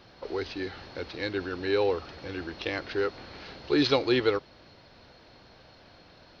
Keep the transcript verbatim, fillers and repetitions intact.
with you at the end of your meal or end of your camp trip. Please don't leave it